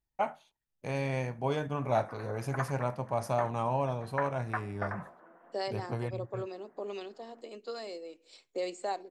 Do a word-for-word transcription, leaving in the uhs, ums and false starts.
Eh, voy entre un rato y a veces que ese rato pasa una hora, dos horas y bueno, Te después adelantas, viene. pero por lo menos, por lo menos estás atento de, de, de avisarle.